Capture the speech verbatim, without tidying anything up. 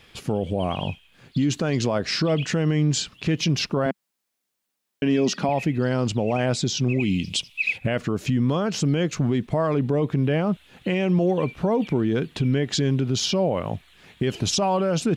for a while. Use things like shrub trimmings, kitchen scraps, perennials, coffee grounds, molasses, and weeds. After a few months, the mix will be partly broken down and more appropriate to mix into the soil. If the sawdust that